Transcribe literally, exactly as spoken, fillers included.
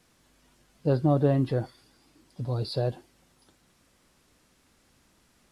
"There's no danger," the boy said.